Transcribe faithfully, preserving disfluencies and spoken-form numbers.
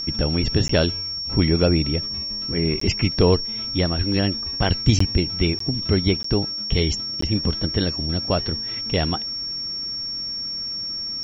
invitado muy especial, Julio Gaviria, eh, escritor y además un gran partícipe de un proyecto que es, es importante en la Comuna cuatro, que llama